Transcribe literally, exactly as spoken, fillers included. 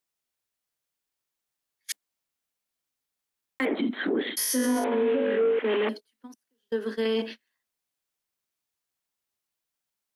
Pas du tout, justement au niveau de l'hôtel, tu penses que je devrais